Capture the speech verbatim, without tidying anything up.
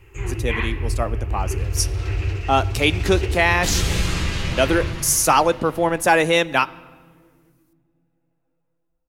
Positivity. We'll start with the positives. Uh, Caden Cook Cash, another solid performance out of him. Not